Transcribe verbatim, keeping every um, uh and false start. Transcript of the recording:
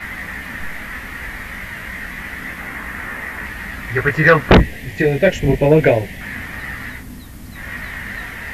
Я потерял путь. Сделано так, чтобы полагал.